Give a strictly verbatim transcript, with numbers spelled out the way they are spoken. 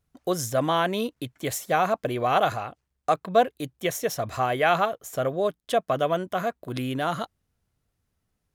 उज़् ज़मानी इत्यस्याः परिवारः अक्बर् इत्यस्य सभायाः सर्वोच्चपदवन्तः कुलीनाः